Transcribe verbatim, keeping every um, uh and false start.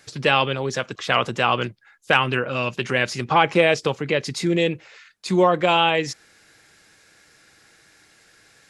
To Dalvin, always have to shout out to Dalvin, founder of the Draft Season Podcast. Don't forget to tune in to our guys